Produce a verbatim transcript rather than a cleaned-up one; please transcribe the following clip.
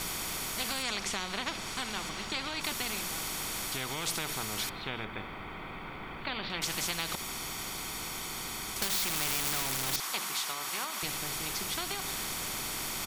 Εγώ η Αλεξάνδρα, ονόμακα. Και εγώ η Κατερίνα. Και εγώ ο Στέφανος. Χαίρετε. Καλώς ήρθατε σε ένα ακόμα στο σημερινό μας επεισόδιο, για αυτό το επεισόδιο.